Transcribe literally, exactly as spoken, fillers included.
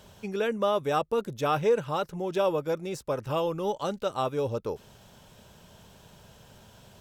ઇંગ્લેન્ડમાં વ્યાપક જાહેર હાથમોજા વગરની સ્પર્ધાઓનો અંત આવ્યો હતો.